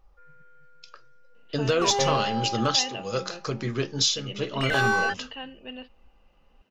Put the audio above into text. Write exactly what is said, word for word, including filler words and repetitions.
In those times, the masterwork could be written simply on an emerald.